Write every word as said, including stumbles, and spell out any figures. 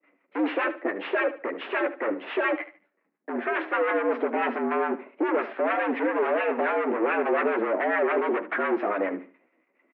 He shook and shook and shook and shook. And first thing I Mister Possum knew, he was flying through the air down to where the others were all ready to pounce on him.